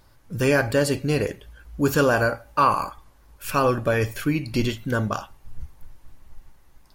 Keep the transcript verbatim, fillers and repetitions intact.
They are designated with the letter R followed by a three-digit number.